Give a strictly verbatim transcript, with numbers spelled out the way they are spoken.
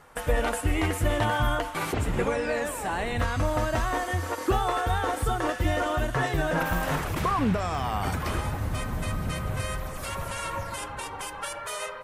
Pero así será, si te vuelves a enamorar, corazón, no quiero verte llorar. ¡Banda!